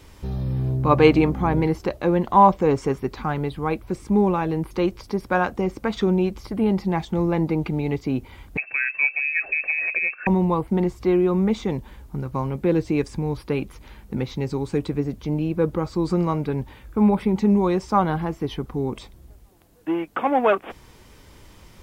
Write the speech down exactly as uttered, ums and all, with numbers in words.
Barbadian Prime Minister Owen Arthur says the time is right for small island states to spell out their special needs to the international lending community. Commonwealth Ministerial Mission on the vulnerability of small states. The mission is also to visit Geneva, Brussels and London. From Washington, Roy Asana has this report. The Commonwealth